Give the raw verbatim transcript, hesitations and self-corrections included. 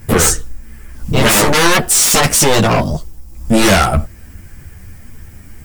It's, it's not sexy at all. Yeah.